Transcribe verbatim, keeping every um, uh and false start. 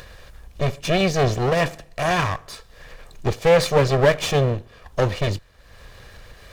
If Jesus left out the first resurrection of his